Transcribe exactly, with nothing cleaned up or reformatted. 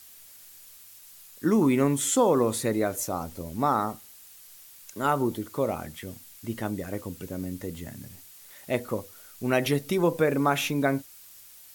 lui non solo si è rialzato, ma ha avuto il coraggio di cambiare completamente genere. Ecco, un aggettivo per Machine Gun